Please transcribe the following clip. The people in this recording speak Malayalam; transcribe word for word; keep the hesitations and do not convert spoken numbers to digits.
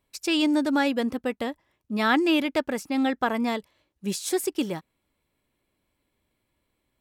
ചെയ്യുന്നതുമായി ബന്ധപ്പെട്ട് ഞാൻ നേരിട്ട പ്രശ്നങ്ങൾ പറഞ്ഞാൽ വിശ്വസിക്കില്ല.